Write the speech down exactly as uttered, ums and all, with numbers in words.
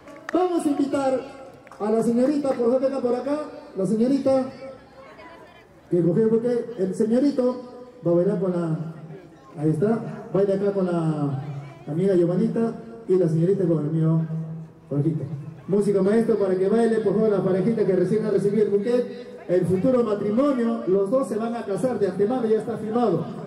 Vamos a invitar a la señorita, por favor, venga por acá, la señorita, que cogió porque el señorito va a bailar con la, ahí está, baila acá con la amiga Giovanita y la señorita con el mío Jorgito. Música maestro para que baile, por favor, la parejita que recién ha recibido el buquet, el futuro matrimonio, los dos se van a casar, de antemano ya está firmado.